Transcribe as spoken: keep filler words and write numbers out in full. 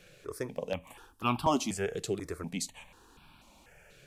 You'll think about them. But ontology is a, a totally different beast.